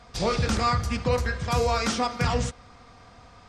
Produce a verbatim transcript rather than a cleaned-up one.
Heute tragen die Gondeltrauer, ich hab mir aus...